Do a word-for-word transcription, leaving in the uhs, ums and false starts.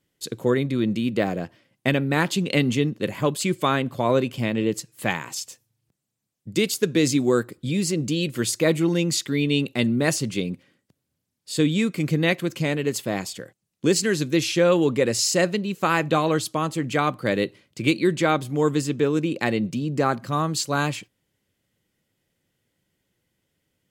according to Indeed data, and a matching engine that helps you find quality candidates fast. Ditch the busy work. Use Indeed for scheduling, screening, and messaging so you can connect with candidates faster. Listeners of this show will get a seventy-five dollars sponsored job credit to get your jobs more visibility at Indeed.com slash